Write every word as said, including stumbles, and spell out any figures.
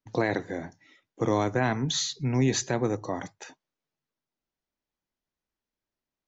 clergue, però Adams no hi estava d'acord.